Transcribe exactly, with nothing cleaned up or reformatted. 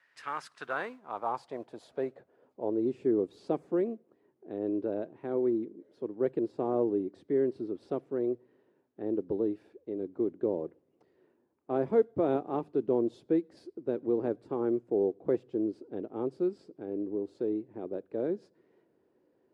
Task today, I've asked him to speak on the issue of suffering and uh, how we sort of reconcile the experiences of suffering and a belief in a good God. I hope uh, after Don speaks that we'll have time for questions and answers, and we'll see how that goes.